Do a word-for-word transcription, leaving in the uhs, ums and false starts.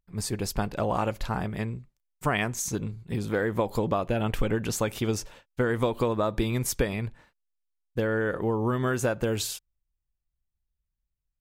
Masuda spent a lot of time in France, and he was very vocal about that on Twitter, just like he was very vocal about being in Spain. There were rumors that there's